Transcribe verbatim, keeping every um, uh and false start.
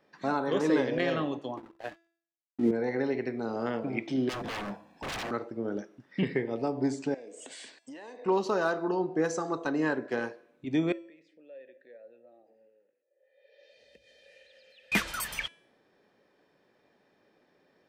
எண்ணெயெல்லாம் ஊற்றுவாங்க. நிறைய கடையில் கேட்டீங்கன்னா இட்லி நேரத்துக்கு மேலே அதான் பிஸ்னஸ். ஏன் க்ளோஸா யார் கூடவும் பேசாம தனியா இருக்க? இதுவே பீஸ்ஃபுல்லா இருக்கு. அதுதான்